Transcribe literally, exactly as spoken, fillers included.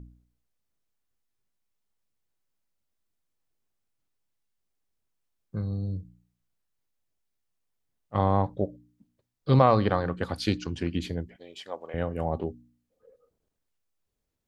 음, 아, 꼭 음악이랑 이렇게 같이 좀 즐기시는 편이신가 보네요, 영화도.